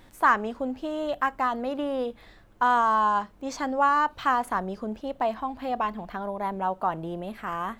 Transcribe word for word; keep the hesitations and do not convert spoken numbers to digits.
สามีคุณพี่อาการไม่ดีดิฉันว่าพาสามีคุณพี่ไปห้องพยาบาลของทางโรงแรมเราก่อนดีไหมคะ